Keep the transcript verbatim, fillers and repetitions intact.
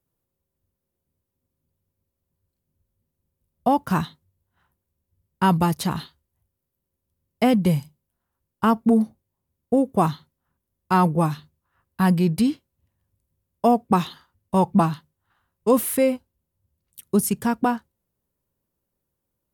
ọka, abacha, ede, akpụ, ụkwa, agwa, agidi, ọkpa, ọkpa, ofe, osikapa.